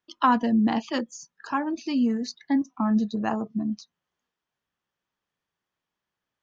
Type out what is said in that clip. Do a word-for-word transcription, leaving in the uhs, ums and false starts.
Other methods currently used and under development.